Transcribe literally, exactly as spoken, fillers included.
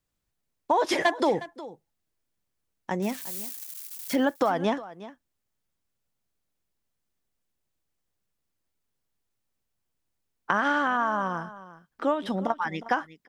어, 젤라또. 아니야? 아니야? 젤라또 아니야? 아니야? 아, 그럼 정답 아닐까?